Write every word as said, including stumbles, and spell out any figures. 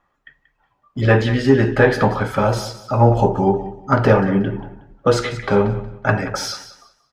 Il a divisé les textes en préface, avant-propos, interlude, post-scriptum, annexe.